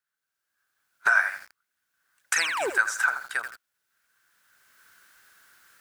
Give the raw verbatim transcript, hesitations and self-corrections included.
Nej, tänk inte ens tanken.